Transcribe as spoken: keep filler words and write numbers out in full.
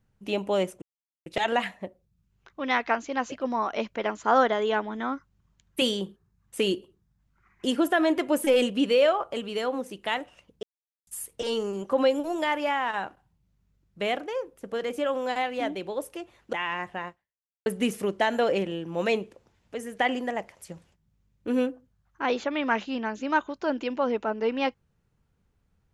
tiempo de escucharla. Una canción así como esperanzadora, digamos, ¿no? Sí, sí. Y justamente pues el video, el video musical, es en, como en un área verde, se podría decir, o un área Ujú. de bosque, ah, pues disfrutando el momento. Pues está linda la canción. Ujú. Ahí ya me imagino, encima justo en tiempos de pandemia